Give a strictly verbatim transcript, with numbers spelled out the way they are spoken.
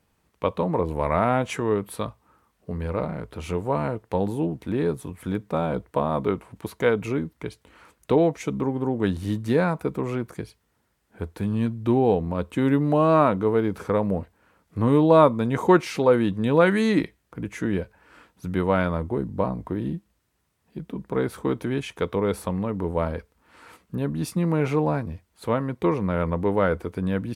Потом разворачиваются, умирают, оживают, ползут, лезут, взлетают, падают, выпускают жидкость, топчут друг друга, едят эту жидкость. Это не дом, а тюрьма, говорит хромой. Ну и ладно, не хочешь ловить, не лови, кричу я, сбивая ногой банку. И, и тут происходит вещь, которая со мной бывает. Необъяснимое желание. С вами тоже, наверное, бывает это необъяснимое.